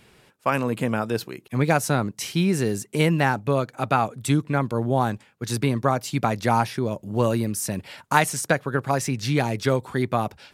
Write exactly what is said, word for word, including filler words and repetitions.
finally came out this week. And we got some teases in that book about Duke Number One, which is being brought to you by Joshua Williamson. I suspect we're going to probably see G I. Joe creep up